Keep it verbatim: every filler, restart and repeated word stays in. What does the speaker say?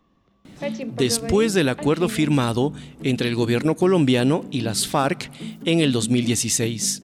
Después del acuerdo firmado entre el gobierno colombiano y las FARC en el dos mil dieciséis.